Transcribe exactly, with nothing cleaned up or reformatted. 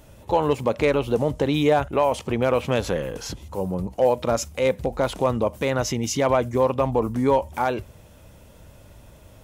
con los Vaqueros de Montería los primeros meses. Como en otras épocas, cuando apenas iniciaba, Jordan volvió al